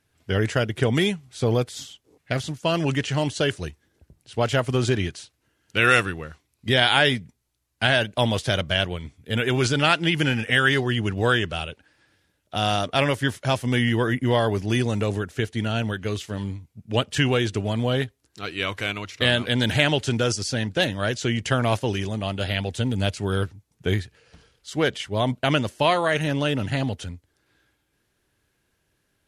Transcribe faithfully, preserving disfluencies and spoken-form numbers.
They already tried to kill me, so let's have some fun. We'll get you home safely. Just watch out for those idiots. They're everywhere. Yeah, I I had almost had a bad one. And it was not even in an area where you would worry about it. Uh, I don't know if you're how familiar you are, you are with Leland over at fifty-nine, where it goes from one, two ways to one way. Uh, yeah, okay, I know what you're talking and, about. And then Hamilton does the same thing, right? So you turn off a Leland onto Hamilton, and that's where they switch. Well, I'm, I'm in the far right-hand lane on Hamilton.